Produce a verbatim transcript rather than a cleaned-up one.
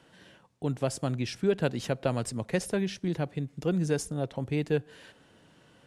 Und was man gespürt hat, ich habe damals im Orchester gespielt, habe hinten drin gesessen an der Trompete